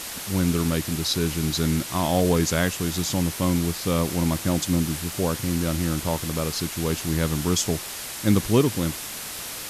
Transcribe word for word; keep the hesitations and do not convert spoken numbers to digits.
when they're making decisions. And I always actually was just on the phone with uh, one of my council members before I came down here and talking about a situation we have in Bristol and the political imp-